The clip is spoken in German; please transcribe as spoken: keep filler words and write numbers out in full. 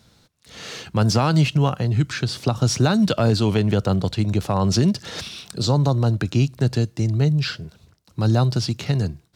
Man sah nicht nur ein hübsches, flaches Land, also wenn wir dann dorthin gefahren sind, sondern man begegnete den Menschen. Man lernte sie kennen.